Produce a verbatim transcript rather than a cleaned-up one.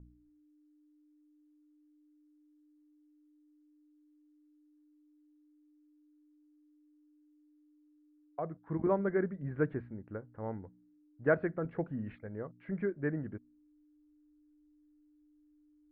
Abi Kurgulanma Garibi izle kesinlikle, tamam mı? Gerçekten çok iyi işleniyor. Çünkü dediğim gibi